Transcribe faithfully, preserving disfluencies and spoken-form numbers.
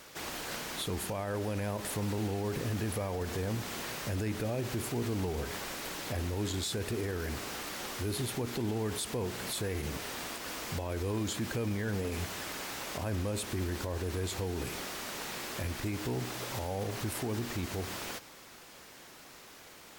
So fire went out from the Lord and devoured them, and they died before the Lord. And Moses said to Aaron, This is what the Lord spoke, saying, By those who come near me, I must be regarded as holy. And people, all before the people,